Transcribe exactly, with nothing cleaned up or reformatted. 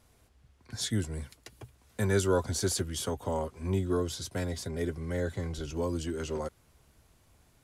excuse me, in Israel consists of you so-called Negroes, Hispanics, and Native Americans, as well as you Israelites.